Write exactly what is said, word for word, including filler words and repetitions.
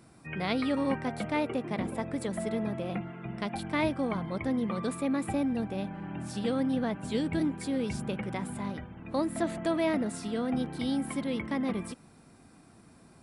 内容を書き換えてから削除するので、書き換え後は元に戻せませんので、使用には十分注意してください。本ソフトウェアの使用に起因するいかなる事